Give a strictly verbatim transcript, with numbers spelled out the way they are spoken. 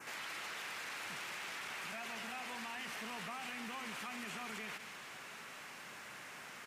Brawo, brawo, maestro Barengold, fajnie, Jorge.